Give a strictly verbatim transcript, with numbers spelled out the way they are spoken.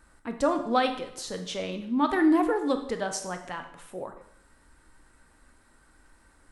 I don't like it, said Jane. Mother never looked at us like that before.